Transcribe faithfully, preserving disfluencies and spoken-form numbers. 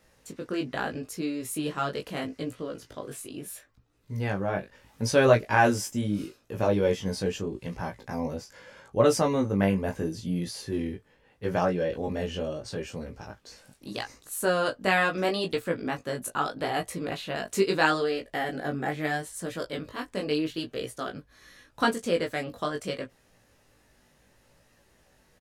typically done to see how they can influence policies. Yeah, right. And so, like, as the evaluation and social impact analyst, what are some of the main methods used to evaluate or measure social impact? Yeah, so there are many different methods out there to measure, to evaluate and uh, measure social impact, and they're usually based on quantitative and qualitative